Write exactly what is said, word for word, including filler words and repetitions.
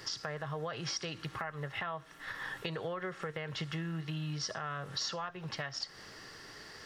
by the Hawaii State Department of Health in order for them to do these uh, swabbing tests.